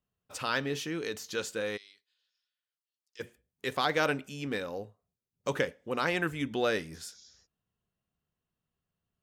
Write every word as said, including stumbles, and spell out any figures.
time issue. It's just a, if, if I got an email, okay, when I interviewed Blaze,